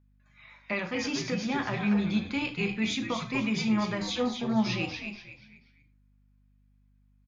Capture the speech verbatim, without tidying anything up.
Elle résiste bien à l'humidité et peut supporter des inondations prolongées.